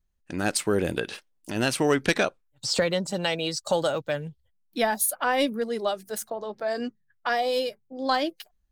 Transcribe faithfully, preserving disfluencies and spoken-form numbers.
And that's where it ended. And that's where we pick up. Straight into nineties cold open. Yes, I really loved this cold open. I like